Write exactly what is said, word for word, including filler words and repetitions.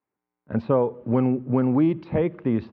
And so when, when we take these